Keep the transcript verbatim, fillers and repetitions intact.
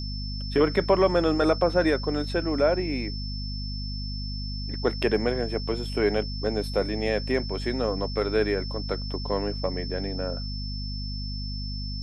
Sí, porque por lo menos me la pasaría con el celular y, y cualquier emergencia, pues estoy en el, en esta línea de tiempo, si no, no perdería el contacto con mi familia ni nada.